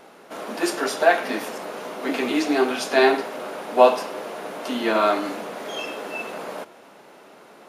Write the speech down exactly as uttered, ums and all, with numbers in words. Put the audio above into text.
With this perspective, we can easily understand what the um,